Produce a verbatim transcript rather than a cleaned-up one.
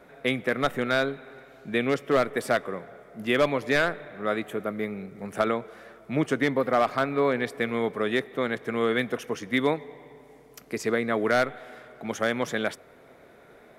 e internacional de nuestro arte sacro. Llevamos ya, lo ha dicho también Gonzalo, mucho tiempo trabajando en este nuevo proyecto, en este nuevo evento expositivo que se va a inaugurar, como sabemos, en las